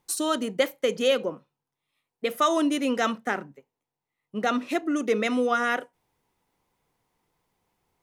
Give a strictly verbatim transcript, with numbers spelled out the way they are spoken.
soodi defte jeegom ɗe fawndiri ngam tarde ngam heblude mémoire